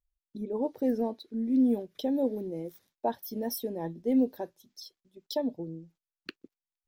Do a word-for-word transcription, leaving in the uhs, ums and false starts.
Il représente l'Union camerounaise, parti national démocratique du Cameroun.